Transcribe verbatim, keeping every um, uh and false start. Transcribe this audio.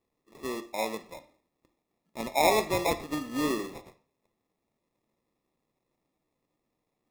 through all of them. And all of them are to be used